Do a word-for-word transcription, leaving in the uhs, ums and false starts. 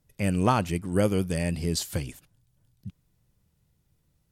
and logic rather than his faith.